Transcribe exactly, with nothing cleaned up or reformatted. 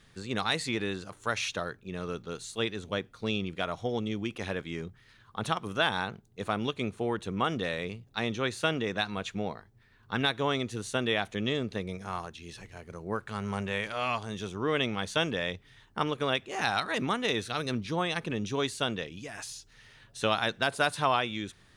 You know, I see it as a fresh start. You know, the, the slate is wiped clean. You've got a whole new week ahead of you. On top of that, if I'm looking forward to Monday, I enjoy Sunday that much more. I'm not going into the Sunday afternoon thinking, oh, geez, I got to go to work on Monday, oh, and just ruining my Sunday. I'm looking like, yeah, all right, Mondays, I'm enjoying, I can enjoy Sunday, yes. So I, that's that's how I use